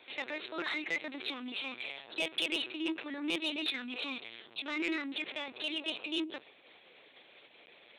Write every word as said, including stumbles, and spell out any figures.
सफर four हल का सबक शामिल है, जबकि बेहतरीन फूलों में बेले शामिल हैं। शबाना नाम के अफराद के लिए बेहतरीन